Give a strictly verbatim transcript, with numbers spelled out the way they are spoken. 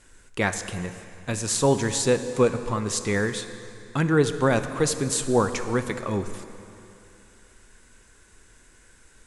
gasped Kenneth, as the soldier set foot upon the stairs. Under his breath, Crispin swore a terrific oath.